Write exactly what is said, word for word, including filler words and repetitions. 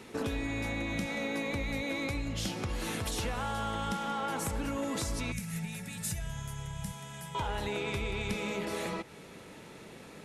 Крыш в час грусти и печали.